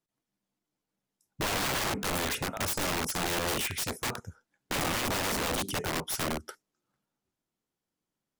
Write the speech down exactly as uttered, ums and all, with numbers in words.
Мы можем, конечно, основываться на имеющихся фактах, но не можем возводить это в абсолют.